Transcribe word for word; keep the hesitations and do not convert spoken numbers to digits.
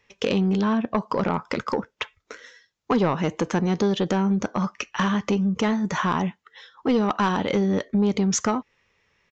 änglar och orakelkort. Och jag heter Tanja Dyredand och är din guide här. Och jag är i mediumskap,